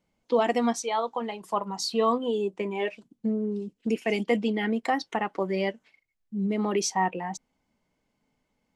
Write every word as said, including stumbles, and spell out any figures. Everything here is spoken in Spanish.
actuar demasiado con la información y tener mm, diferentes dinámicas para poder memorizarlas.